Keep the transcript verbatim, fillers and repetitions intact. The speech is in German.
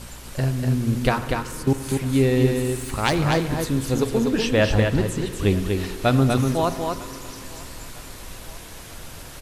ähm, gar, gar so viel Freiheit bzw. Unbeschwertheit mit sich bringt, weil man sofort